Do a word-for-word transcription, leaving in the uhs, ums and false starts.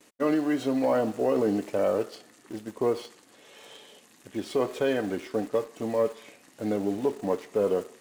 The only reason why I'm boiling the carrots is because if you saute them, they shrink up too much and they will look much better